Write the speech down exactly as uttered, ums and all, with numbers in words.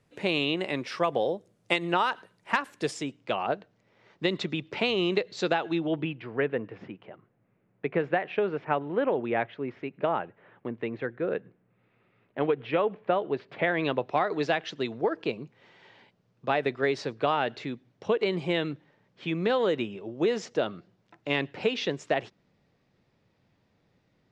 pain and trouble and not have to seek God than to be pained so that we will be driven to seek him. Because that shows us how little we actually seek God when things are good. And what Job felt was tearing him apart was actually working by the grace of God to put in him humility, wisdom, and patience that he